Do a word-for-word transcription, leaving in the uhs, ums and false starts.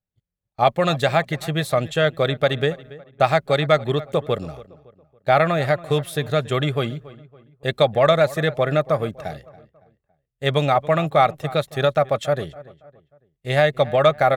ଆପଣ ଯାହା କିଛି ବି ସଞ୍ଚୟ କରିପାରିବେ ତାହା କରିବା ଗୁରୁତ୍ୱପୂର୍ଣ୍ଣ, କାରଣ ଏହା ଖୁବ୍ ଶୀଘ୍ର ଯୋଡ଼ି ହୋଇ ଏକ ବଡ଼ ରାଶିରେ ପରିଣତ ହୋଇଥାଏ, ଏବଂ ଆପଣଙ୍କ ଆର୍ଥିକ ସ୍ଥିରତା ପଛରେ ଏହା ଏକ ବଡ଼ କାରକ ।